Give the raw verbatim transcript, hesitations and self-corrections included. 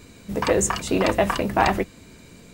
because she knows everything about everything.